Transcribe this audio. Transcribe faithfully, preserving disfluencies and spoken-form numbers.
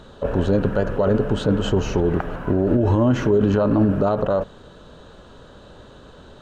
Aposenta, perde quarenta por cento do seu soldo. O, o rancho ele já não dá para